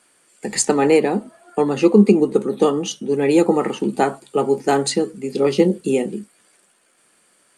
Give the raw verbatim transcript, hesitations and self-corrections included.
D'aquesta manera, el major contingut de protons donaria com a resultat l'abundància d'hidrogen i heli.